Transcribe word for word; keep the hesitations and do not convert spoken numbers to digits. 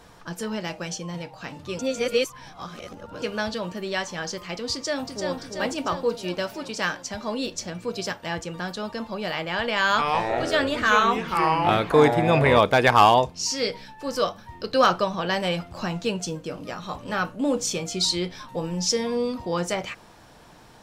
啊，这会来关心那些环境。谢谢 this 哦，节目当中我们特地邀请的是台中市政府环境保护局的副局长陈弘毅陈副局长来到节目当中，跟朋友来聊一聊。副局长你好。你好。呃，各位听众朋友大家好。是副座。都要讲吼，咱的环境真重要哈。那目前其实我们生活在台。